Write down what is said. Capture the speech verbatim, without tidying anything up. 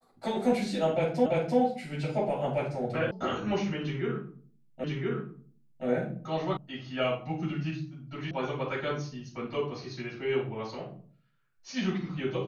Quand, quand tu dis impactant, impactant, tu veux dire quoi par impactant, toi? Ben, moi, je te mets une jingle, une jingle. Ouais. Quand je vois et qu'il y a beaucoup d'objectifs, d'objectifs, par exemple, attaquant s'il spawn top parce qu'il se fait détruire ou inversement. Si j'ai aucune prio top,